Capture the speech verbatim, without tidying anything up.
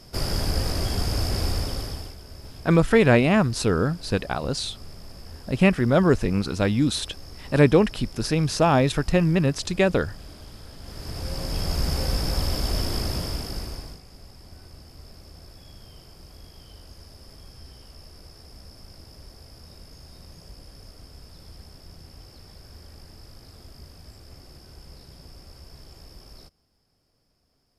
"I'm afraid I am, sir," said Alice. "I can't remember things as I used, and I don't keep the same size for ten minutes together."